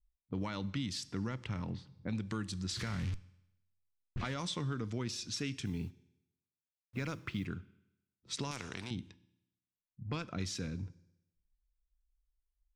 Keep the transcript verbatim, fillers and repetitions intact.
the wild beasts, the reptiles, and the birds of the sky. I also heard a voice say to me, "Get up, Peter, slaughter and eat." But I said,